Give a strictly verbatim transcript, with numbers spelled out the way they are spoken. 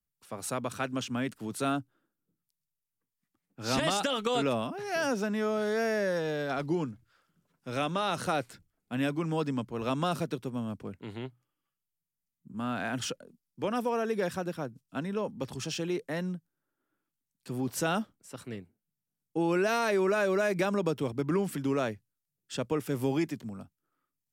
כפר סבא חד משמעית, קבוצה... רמה... שש דרגות! לא, אז אני אהיה אגון. רמה אחת, אני אגון מאוד עם הפועל, רמה אחת יותר טובה מהפועל. מה, בוא נעבור על הליגה אחד אחד. אני לא, בתחושה שלי אין קבוצה... סכנין. אולי, אולי, אולי, גם לא בטוח, בבלומפילד אולי, שהפועל פבוריטית מולה.